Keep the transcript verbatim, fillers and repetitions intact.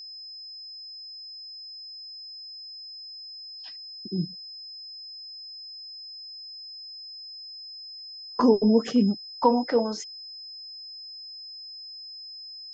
¿Cómo que no? ¿Cómo que un